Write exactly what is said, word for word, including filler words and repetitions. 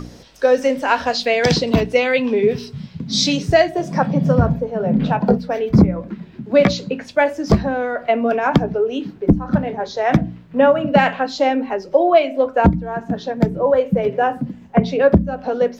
goes into Achashverosh in her daring move. She says this Kapitel of Tehillim, chapter twenty-two, which expresses her emunah, her belief, bitachon in Hashem, knowing that Hashem has always looked after us, Hashem has always saved us, and she opens up her lips